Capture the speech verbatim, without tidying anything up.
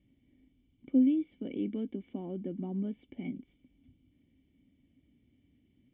Police were able to foil the bomber's plans.